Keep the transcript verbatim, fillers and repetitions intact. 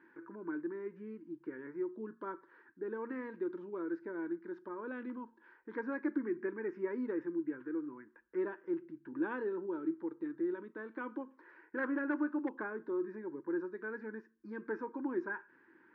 como mal de Medellín y que había sido culpa de Leonel, de otros jugadores que habían encrespado el ánimo. El caso era que Pimentel merecía ir a ese Mundial de los noventa. Era el titular, era el jugador importante de la mitad del campo. Y al final no fue convocado y todos dicen que fue por esas declaraciones y empezó como esa